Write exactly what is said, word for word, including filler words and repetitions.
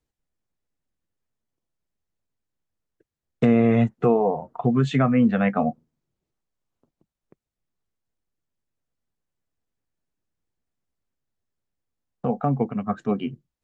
えーっと、拳がメインじゃないかも。そう、韓国の格闘技。